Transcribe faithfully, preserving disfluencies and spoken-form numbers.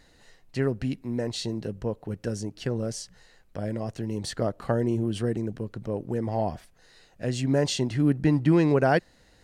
Daryl Beaton mentioned a book, What Doesn't Kill Us, by an author named Scott Carney, who was writing the book about Wim Hof. As you mentioned, who had been doing what I